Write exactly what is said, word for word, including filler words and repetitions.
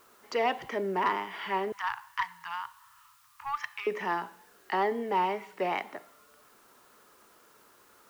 dipped my hand and put it in my side.